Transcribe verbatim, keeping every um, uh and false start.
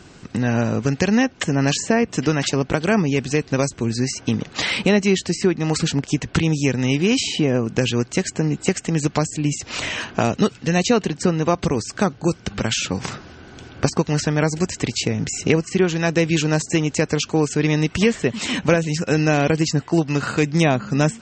в интернет, на наш сайт до начала программы, я обязательно воспользуюсь ими. Я надеюсь, что сегодня мы услышим какие-то премьерные вещи, даже вот текстами, текстами запаслись. Ну, для начала традиционный вопрос. Как год-то прошел? Поскольку мы с вами раз в год встречаемся. Я вот Сережу иногда вижу на сцене театра школы современной пьесы в различ... на различных клубных днях, на